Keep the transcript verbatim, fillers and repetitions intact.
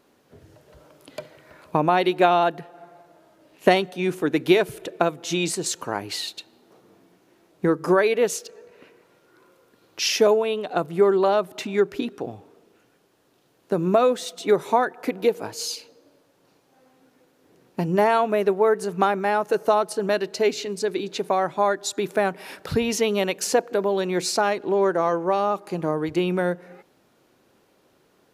Almighty God, thank you for the gift of Jesus Christ, your greatest showing of your love to your people, the most your heart could give us. And now may the words of my mouth, the thoughts and meditations of each of our hearts be found pleasing and acceptable in your sight, Lord, our rock and our Redeemer.